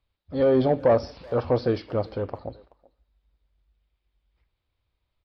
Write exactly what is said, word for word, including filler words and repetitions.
Et euh, j'en passe. Et là, je crois que ça y est, je suis plus inspiré par contre.